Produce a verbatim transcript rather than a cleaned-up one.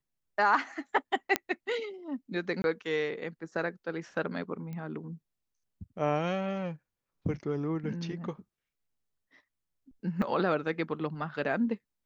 Ah, yo tengo que empezar a actualizarme por mis alumnos. Ah, por tus alumnos Mm, chicos. No, la verdad que por los más grandes.